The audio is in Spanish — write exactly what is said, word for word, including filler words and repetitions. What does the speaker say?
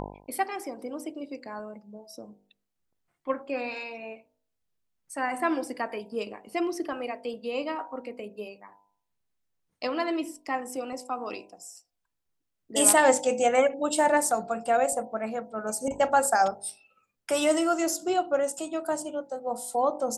Esa canción tiene un significado hermoso, porque, o sea, esa música te llega. Esa música, mira, te llega porque te llega. Es una de mis canciones favoritas. De Y verdad. sabes que tiene mucha razón, porque a veces, por ejemplo, no sé si te ha pasado, que yo digo, Dios mío, pero es que yo casi no tengo fotos